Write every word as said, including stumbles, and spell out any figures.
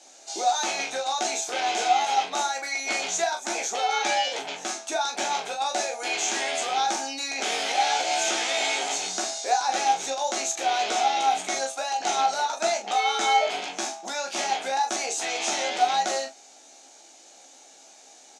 Right of this friend of my being selfish, right? Can't conquer the restrictions, right? Need the I have all these kind of skills, but not loving mine. Will can't grab this ancient mind.